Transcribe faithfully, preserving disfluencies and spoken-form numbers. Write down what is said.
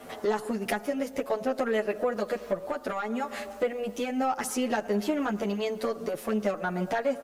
La adjudicación de este contrato, les recuerdo que es por cuatro años, permitiendo así la atención y mantenimiento de fuentes ornamentales.